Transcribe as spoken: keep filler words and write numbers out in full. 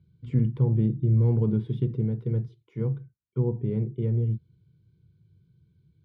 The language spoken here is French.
Betül Tanbay est membre de sociétés mathématiques turques, européennes et américaines.